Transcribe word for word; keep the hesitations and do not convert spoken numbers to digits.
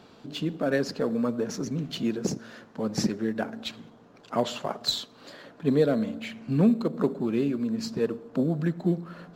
Parece que alguma dessas mentiras pode ser verdade. Aos fatos. Primeiramente, nunca procurei o Ministério Público